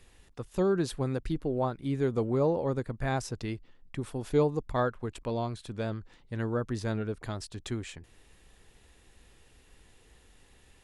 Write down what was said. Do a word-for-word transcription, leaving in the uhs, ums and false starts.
The third is when the people want either the will or the capacity to fulfill the part which belongs to them in a representative constitution.